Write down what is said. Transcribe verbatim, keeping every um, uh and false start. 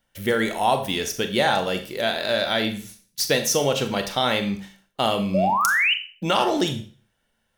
very obvious, but yeah, like uh, I've spent so much of my time um, not only